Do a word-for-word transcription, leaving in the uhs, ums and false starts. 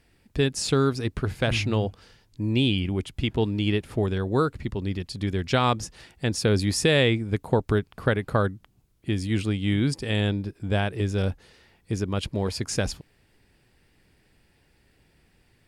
It serves a professional mm-hmm. need, which people need it for their work. People need it to do their jobs. And so, as you say, the corporate credit card is usually used, and that is a is a much more successful